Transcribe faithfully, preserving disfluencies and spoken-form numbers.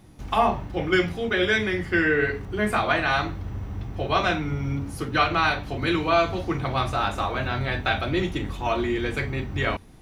อ๋อผมลืมพูดไปเรื่องนึงคือเรื่องสระว่ายน้ำผมว่ามันสุดยอดมากผมไม่รู้ว่าพวกคุณทำความสะอาดสระว่ายน้ำไงแต่มันไม่มีกลิ่นคลอรีนเลยสักนิดเดียว